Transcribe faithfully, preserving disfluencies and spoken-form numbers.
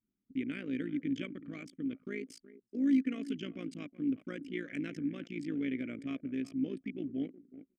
the Annihilator, you can jump across from the crates, or you can also jump on top from the front here, and that's a much easier way to get on top of this. Most people won't